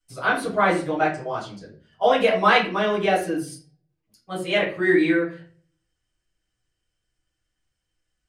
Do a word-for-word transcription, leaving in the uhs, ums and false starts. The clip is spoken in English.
I'm surprised he's going back to Washington. Only get my my only guess is, let's see, he had a career year.